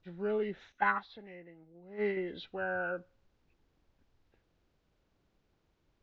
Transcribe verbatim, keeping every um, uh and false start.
really fascinating ways where